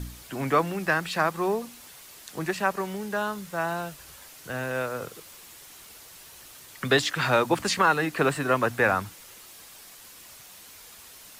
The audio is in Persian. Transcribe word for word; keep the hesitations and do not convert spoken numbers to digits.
اونجا موندم شب رو اونجا شب رو موندم و بهش گفتش که من الان یه کلاسی دارم باید برم.